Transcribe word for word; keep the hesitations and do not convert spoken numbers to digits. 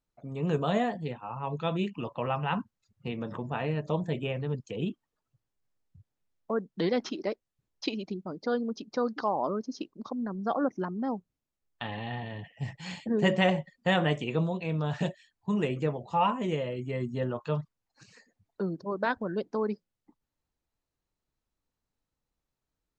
những người mới á, thì họ không có biết luật cầu lông lắm, thì mình cũng phải tốn thời gian để mình chỉ. Ôi, đấy là chị đấy. Chị thì thỉnh thoảng chơi nhưng mà chị chơi cỏ thôi chứ chị cũng không nắm rõ luật lắm đâu. À, Ừ. thế thế thế hôm nay chị có muốn em ờ, huấn luyện cho một khóa về về về luật không? Ừ thôi bác huấn luyện tôi đi.